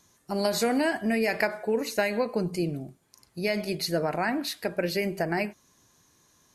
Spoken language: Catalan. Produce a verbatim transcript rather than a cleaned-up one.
En la zona no hi ha cap curs d'aigua continu, hi ha llits de barrancs que presenten aigua.